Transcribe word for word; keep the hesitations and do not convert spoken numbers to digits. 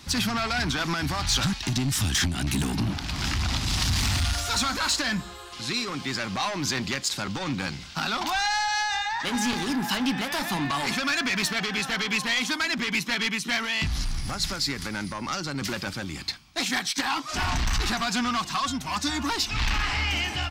Sich von allein, Sie haben ein Wortschatz. Hat er den Falschen angelogen? Was war das denn? Sie und dieser Baum sind jetzt verbunden. Hallo? Wenn Sie reden, fallen die Blätter vom Baum. Ich will meine Babysperr, Babysperr, Babysperr. Ich will meine Babysperr, Babysperr. Was passiert, wenn ein Baum all seine Blätter verliert? Ich werde sterben. Ich habe also nur noch tausend Worte übrig?